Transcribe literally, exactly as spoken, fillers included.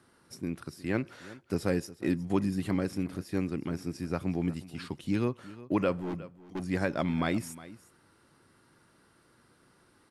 interessieren. Das heißt, wo die sich am meisten interessieren, sind meistens die Sachen, womit ich die schockiere oder wo, wo sie halt am meisten